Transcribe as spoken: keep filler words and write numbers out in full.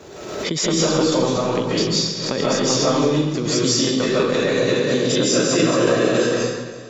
He suffers from pains, but is not willing to see the doctor that he is a sin of death.